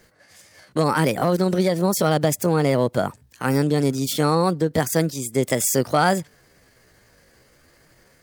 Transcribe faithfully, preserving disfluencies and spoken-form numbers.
Bon, allez, revenons brièvement sur la baston à l'aéroport. Rien de bien édifiant, deux personnes qui se détestent se croisent.